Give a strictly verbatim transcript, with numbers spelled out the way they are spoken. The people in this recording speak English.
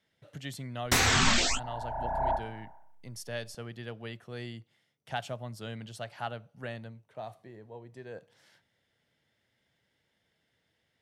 producing no content, and I was like, what can we do instead? So we did a weekly catch up on Zoom and just like had a random craft beer while we did it.